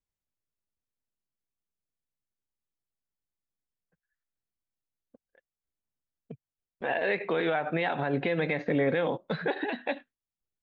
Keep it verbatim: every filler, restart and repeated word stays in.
अरे कोई बात नहीं, आप हल्के में कैसे ले रहे हो?